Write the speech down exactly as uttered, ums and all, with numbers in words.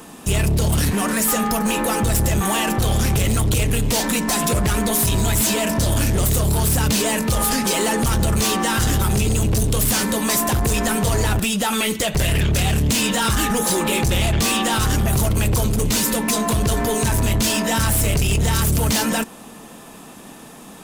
No recen por mí cuando esté muerto, que no quiero hipócritas llorando si no es cierto. Los ojos abiertos y el alma dormida, a mí ni un puto santo me está cuidando la vida. Mente pervertida, lujuria y bebida, mejor me compro un pisto que un condón por unas metidas. Heridas por andar